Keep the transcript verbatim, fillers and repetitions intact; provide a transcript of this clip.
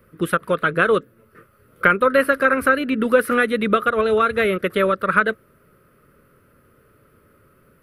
pusat kota Garut. Kantor Desa Karangsari diduga sengaja dibakar oleh warga yang kecewa terhadap